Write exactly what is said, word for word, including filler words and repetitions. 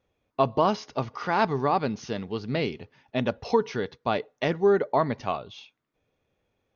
A bust of Crabb Robinson was made, and a portrait by Edward Armitage.